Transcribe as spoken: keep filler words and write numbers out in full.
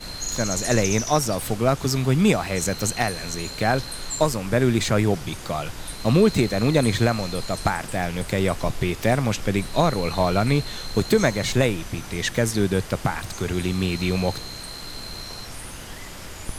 Az elején azzal foglalkozunk, hogy mi a helyzet az ellenzékkel, azon belül is a Jobbikkal. A múlt héten ugyanis lemondott a párt elnöke, Jakab Péter, most pedig arról hallani, hogy tömeges leépítés kezdődött a párt körüli médiumok